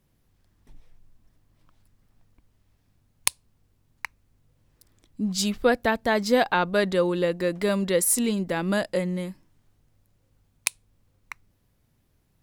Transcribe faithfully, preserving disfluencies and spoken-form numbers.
Dzi ƒe tata dze abe ɖe wòle gegem ɖe silinda me ene.